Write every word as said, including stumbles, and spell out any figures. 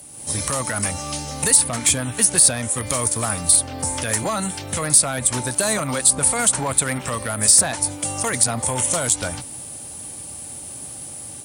Programming. This function is the same for both lines. Day one coincides with the day on which the first watering program is set, for example, Thursday.